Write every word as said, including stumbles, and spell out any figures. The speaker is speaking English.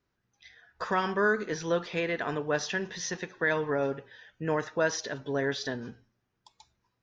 Cromberg is located on the Western Pacific Railroad northwest of Blairsden.